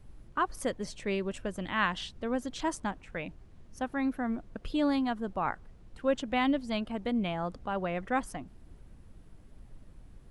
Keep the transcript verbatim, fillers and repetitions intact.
Opposite this tree, which was an ash, there was a chestnut tree, suffering from a peeling of the bark, to which a band of zinc had been nailed by way of dressing.